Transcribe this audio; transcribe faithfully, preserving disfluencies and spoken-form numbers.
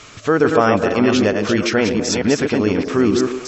Further find that ImageNet pre-training significantly improves